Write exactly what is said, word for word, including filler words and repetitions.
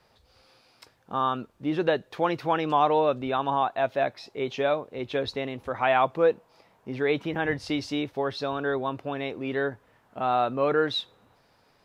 Um, these are the twenty twenty model of the Yamaha F X H O, H O standing for high output. These are eighteen hundred c c, four cylinder, one point eight liter uh, motors.